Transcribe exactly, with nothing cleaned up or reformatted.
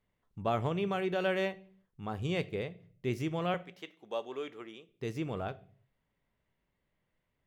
বাঢ়নি মাৰিডালেৰে মাহীয়েকে তেজীমলাৰ পিঠিত কোবাবলৈ ধৰি তেজীমলাক